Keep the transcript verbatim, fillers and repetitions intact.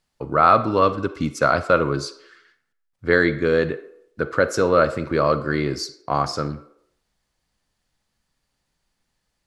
Rob loved the pizza. I thought it was very good. The Pretzilla, I think we all agree, is awesome.